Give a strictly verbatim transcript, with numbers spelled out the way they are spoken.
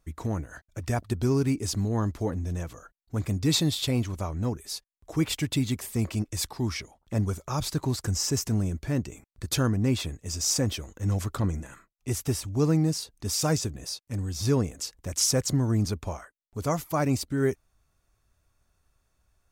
Corner, adaptability is more important than ever. When conditions change without notice, quick strategic thinking is crucial. And with obstacles consistently impending, determination is essential in overcoming them. It's this willingness, decisiveness, and resilience that sets Marines apart. With our fighting spirit,